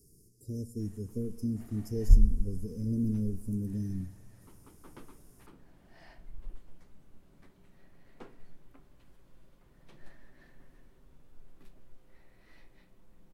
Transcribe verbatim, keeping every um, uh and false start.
Kathy, the thirteenth contestant, was eliminated from the game.